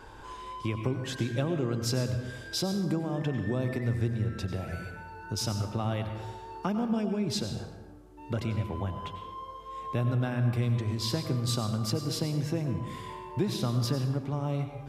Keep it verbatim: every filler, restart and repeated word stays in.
He approached the elder and said, "Son, go out and work in the vineyard today." The son replied, "I'm on my way, sir." But he never went. Then the man came to his second son and said the same thing. This son said in reply,